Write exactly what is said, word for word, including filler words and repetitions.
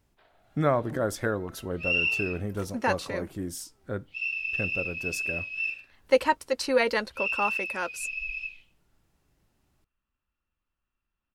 No, the guy's hair looks way better, too, and he doesn't That's look true. like he's a pimp at a disco. They kept the two identical coffee cups.